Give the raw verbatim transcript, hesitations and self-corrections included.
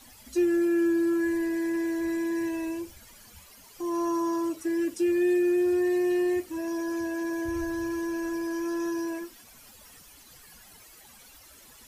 do it, all to do it there.